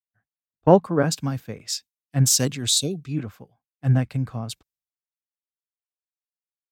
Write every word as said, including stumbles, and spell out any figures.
Paul caressed my face and said, "You're so beautiful, and that can cause